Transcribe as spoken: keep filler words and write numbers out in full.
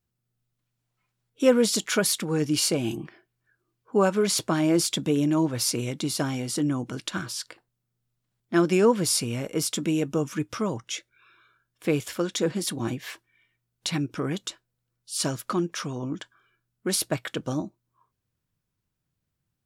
Here is a trustworthy saying: whoever aspires to be an overseer desires a noble task. Now the overseer is to be above reproach, faithful to his wife, temperate, self-controlled, respectable,